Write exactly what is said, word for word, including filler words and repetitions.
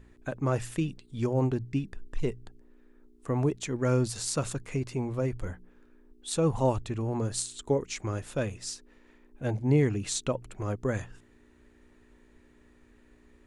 At my feet yawned a deep pit, from which arose a suffocating vapour, so hot it almost scorched my face, and nearly stopped my breath.